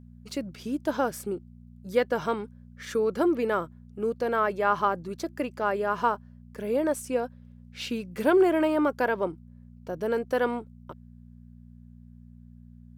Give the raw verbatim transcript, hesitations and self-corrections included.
किञ्चित् भीतः अस्मि यत् अहं शोधं विना नूतनायाः द्विचक्रिकायाः क्रयणस्य शीघ्रं निर्णयम् अकरवम्, तदनन्तरम्